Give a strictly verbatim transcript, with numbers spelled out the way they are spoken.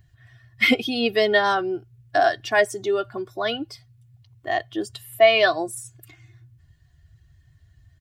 He even um, uh, tries to do a complaint that just fails.